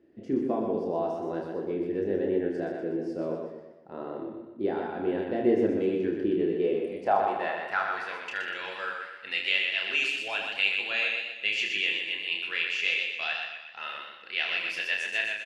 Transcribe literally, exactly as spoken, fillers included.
two fumbles lost in the last four games. He doesn't have any interceptions. So, um, yeah, I mean, that is a major key to the game. If you tell me that the Cowboys don't turn it over and they get at least one takeaway, they should be in, in, in great shape. But, um, yeah, like you said, that's, that's